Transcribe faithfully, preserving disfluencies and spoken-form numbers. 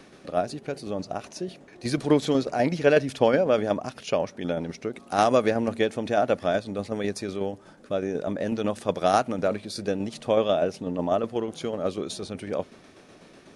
dreißig Plätze, sonst achtzig. Diese Produktion ist eigentlich relativ teuer, weil wir haben acht Schauspieler in dem Stück, aber wir haben noch Geld vom Theaterpreis und das haben wir jetzt hier so quasi am Ende noch verbraten und dadurch ist sie dann nicht teurer als eine normale Produktion, also ist das natürlich auch